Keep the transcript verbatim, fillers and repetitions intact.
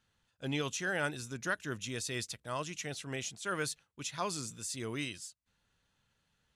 Anil Cherian is the director of G S A's Technology Transformation Service, which houses the C O Es.